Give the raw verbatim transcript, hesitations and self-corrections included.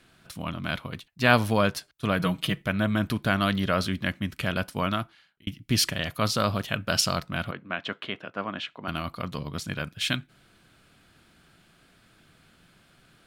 volna, mert hogy gyáva volt, tulajdonképpen nem ment utána annyira az ügynek, mint kellett volna. Így piszkálják azzal, hogy hát beszart, mert hogy már csak két hete van, és akkor már nem akar dolgozni rendesen.